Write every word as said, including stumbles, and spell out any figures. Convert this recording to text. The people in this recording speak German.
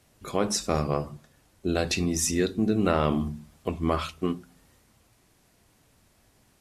Kreuzfahrer latinisierten den Namen und machten